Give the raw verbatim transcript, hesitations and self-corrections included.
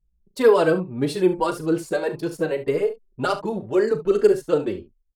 వచ్చే వారం machine impossible seven చూస్తానంటే నాకు వొళ్ళు పులకరిస్తోంది.